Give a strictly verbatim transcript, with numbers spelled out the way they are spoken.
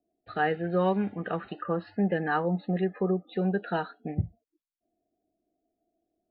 Preise sorgen und auch die Kosten der Nahrungsmittelproduktion betrachten.